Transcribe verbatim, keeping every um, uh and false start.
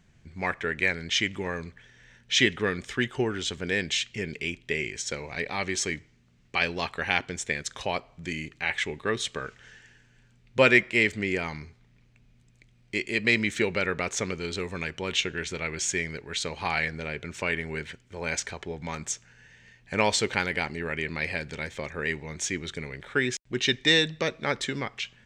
marked her again, and she had grown, she had grown three quarters of an inch in eight days. So I obviously, by luck or happenstance, caught the actual growth spurt. But it gave me, um, it, it made me feel better about some of those overnight blood sugars that I was seeing that were so high and that I've been fighting with the last couple of months. And also kind of got me ready in my head that I thought her A one C was going to increase, which it did, but not too much.